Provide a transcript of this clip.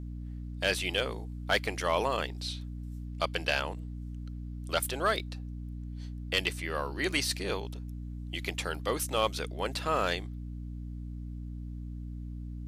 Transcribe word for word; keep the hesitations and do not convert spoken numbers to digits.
As you know, I can draw lines, up and down, left and right. And if you are really skilled, you can turn both knobs at one time